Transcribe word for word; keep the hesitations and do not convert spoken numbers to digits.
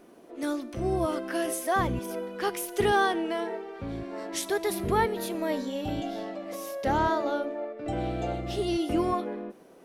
На лбу оказались, как странно, что-то с памяти моей стало. Ее